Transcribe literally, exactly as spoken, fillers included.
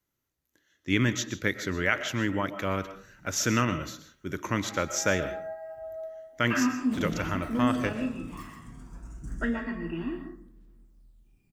The image depicts a reactionary white guard as synonymous with the Kronstadt sailor. Thanks to Doctor Hannah Parker.